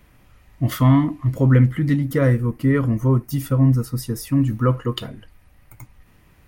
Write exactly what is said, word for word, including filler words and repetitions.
Enfin, un problème plus délicat à évoquer renvoie aux différentes associations du bloc local.